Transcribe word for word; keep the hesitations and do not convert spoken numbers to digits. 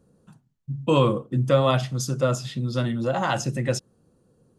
Pô, então eu acho que você tá assistindo os animes. Ah, você tem que assistir.